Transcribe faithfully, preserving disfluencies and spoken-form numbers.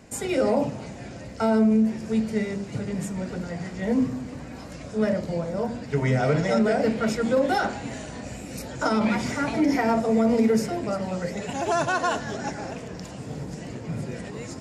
Seal, um, we could put in some liquid nitrogen, let it boil. Do we have anything and let the pressure build up. Um, I happen to have a one liter soap bottle over here.